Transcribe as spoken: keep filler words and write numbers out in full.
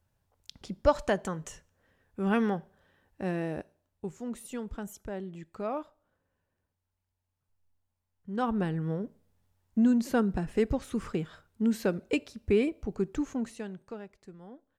qui portent atteinte vraiment euh, aux fonctions principales du corps, normalement, nous ne sommes pas faits pour souffrir. Nous sommes équipés pour que tout fonctionne correctement